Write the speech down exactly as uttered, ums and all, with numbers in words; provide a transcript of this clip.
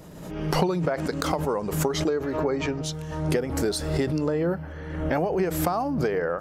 Pulling back the cover on the first layer of equations, getting to this hidden layer, and what we have found there